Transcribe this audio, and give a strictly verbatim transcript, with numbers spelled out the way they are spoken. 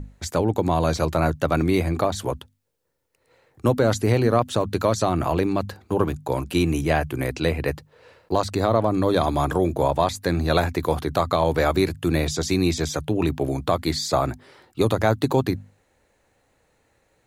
sitä ulkomaalaiselta näyttävän miehen kasvot. Nopeasti Heli rapsautti kasaan alimmat, nurmikkoon kiinni jäätyneet lehdet, laski haravan nojaamaan runkoa vasten ja lähti kohti takaovea virttyneessä sinisessä tuulipuvun takissaan, jota käytti koti...